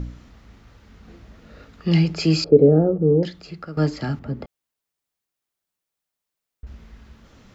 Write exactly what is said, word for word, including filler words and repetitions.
найти сериал мир дикого запада